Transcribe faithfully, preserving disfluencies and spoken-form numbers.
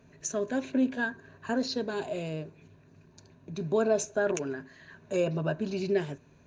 South Africa ha re sheba eh di borders tsa rona eh mabapi le dinaha